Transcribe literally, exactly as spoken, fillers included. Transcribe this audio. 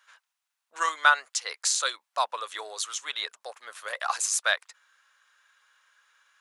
romantic soap bubble of yours was really at the bottom of it, I suspect.